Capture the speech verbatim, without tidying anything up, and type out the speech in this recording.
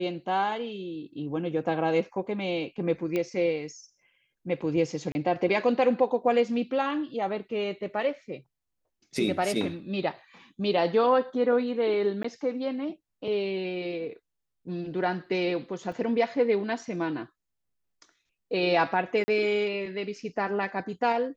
orientar y, y bueno, yo te agradezco que me, que me pudieses, me pudieses orientar. Te voy a contar un poco cuál es mi plan y a ver qué te parece. Sí, ¿Te parece? Sí. Mira, mira, yo quiero ir el mes que viene eh, durante, pues hacer un viaje de una semana. Eh, aparte de, de visitar la capital,